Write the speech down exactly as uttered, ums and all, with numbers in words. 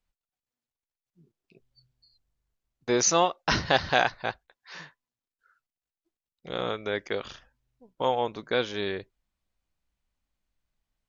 deux cents? Ah, d'accord. Bon, en tout cas, j'ai